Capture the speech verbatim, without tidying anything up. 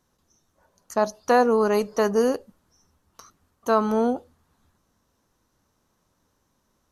கர்த்தர் உரைத்தது புத்தமு